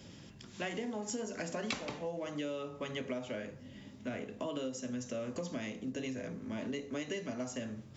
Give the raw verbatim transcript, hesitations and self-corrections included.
like damn nonsense I study for whole one year one year plus right like all the semester cause my intern is at my my intern is my last sem